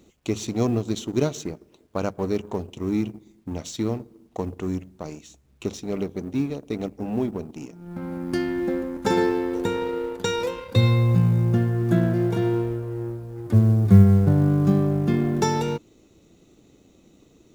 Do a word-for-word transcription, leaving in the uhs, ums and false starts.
Que el Señor nos dé su gracia para poder construir nación, construir país. Que el Señor les bendiga, tengan un muy buen día.